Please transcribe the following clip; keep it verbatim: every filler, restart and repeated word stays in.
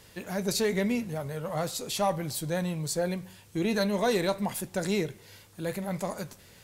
هذا شيء جميل، يعني الشعب السوداني المسالم يريد أن يغير، يطمح في التغيير، لكن أن